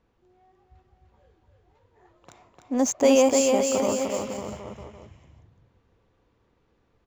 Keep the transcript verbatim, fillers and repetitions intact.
настоящая кровь